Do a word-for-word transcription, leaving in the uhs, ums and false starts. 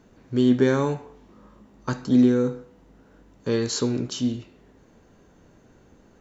Maebell Artelia and Sonji